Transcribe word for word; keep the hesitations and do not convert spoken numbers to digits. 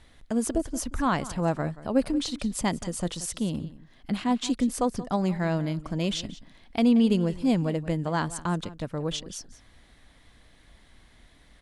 Elizabeth was surprised, however, that Wickham should consent to such a scheme, and had she consulted only her own inclination, any meeting with him would have been the last object of her wishes.